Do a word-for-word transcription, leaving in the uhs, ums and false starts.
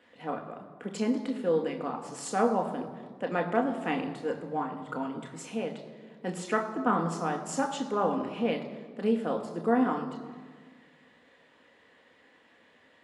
however, pretended to fill their glasses so often that my brother feigned that the wine had gone into his head, and struck the Barmecide such a blow on the head that he fell to the ground.